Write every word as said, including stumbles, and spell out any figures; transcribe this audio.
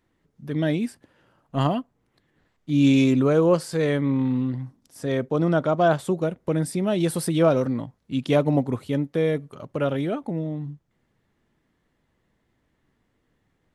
de maíz. Ajá. Y luego se, mm, se pone una capa de azúcar por encima y eso se lleva al horno. Y queda como crujiente por arriba, como...